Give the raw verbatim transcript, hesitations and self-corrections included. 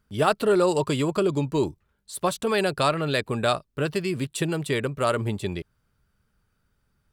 యాత్రలో ఒక యువకుల గుంపు స్పష్టమైన కారణం లేకుండా ప్రతిదీ విచ్ఛిన్నం చేయడం ప్రారంభించింది.